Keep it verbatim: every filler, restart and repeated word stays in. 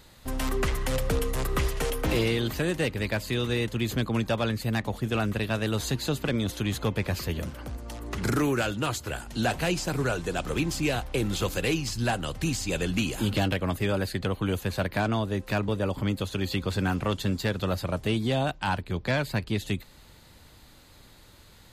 El CEDETEC, Delegació de Turisme Comunitat Valenciana, ha acogido la entrega de los sextos premios Turiscope Castellón. Rural Nostra, la Caixa Rural de la provincia, ens ofereix la noticia del día. Y que han reconocido al escritor Julio César Cano, de Calvo, de alojamientos turísticos en Anroch, en Cherto, La Serratella, a Arqueocas, Aquí estoy...